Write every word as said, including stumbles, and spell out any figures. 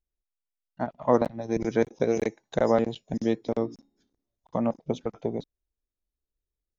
A órdenes del virrey Pedro de Ceballos, convirtió con otros portugueses.